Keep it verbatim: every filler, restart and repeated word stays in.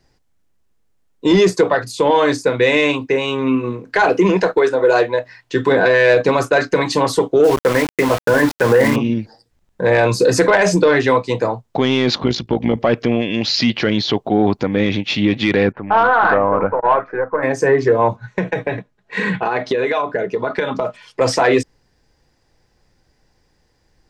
Isso, tem o Parque dos Sonhos também, tem... Cara, tem muita coisa, na verdade, né? Tipo, é, tem uma cidade que também chama Socorro também, que tem bastante também. É, você conhece, então, a região aqui, então? Conheço, conheço um pouco. Meu pai tem um, um sítio aí em Socorro também, a gente ia direto, muito ah, da hora. Ah, então top, você já conhece a região. Ah, aqui é legal, cara, que é bacana pra, pra sair.